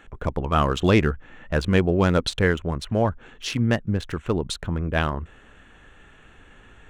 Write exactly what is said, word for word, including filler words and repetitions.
A couple of hours later, as Mabel went upstairs once more, she met Mister Phillips coming down.